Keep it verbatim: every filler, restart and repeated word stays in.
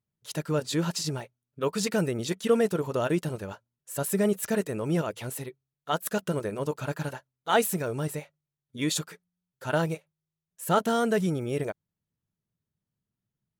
帰宅はじゅうはちじまえ。ろくじかんで にじゅっキロメートル ほど歩いたのでは。さすがに疲れて飲み屋はキャンセル。暑かったので喉カラカラだ。アイスがうまいぜ。夕食、唐揚げ、サーターアンダギーに見えるが